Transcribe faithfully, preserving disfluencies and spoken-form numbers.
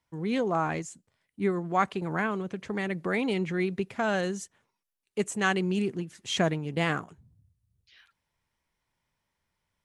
realize you're walking around with a traumatic brain injury because it's not immediately shutting you down.